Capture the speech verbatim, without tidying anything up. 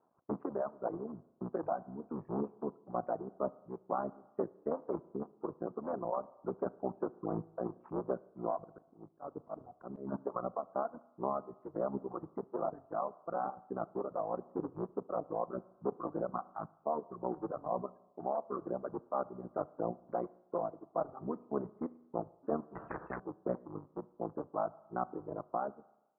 e tivemos aí um, um pedágio muito justo, uma tarifa de quase sessenta e cinco por cento menor do que as concessões antigas em obras aqui no estado do Paraná. Também na semana passada, nós estivemos no município de Laranjal para a assinatura da ordem de serviço para as obras do programa Asfalto Irmão Vida Nova, o maior programa de pavimentação da história do Paraná. Muitos municípios, com cento e sessenta e sete municípios contemplados na primeira fase,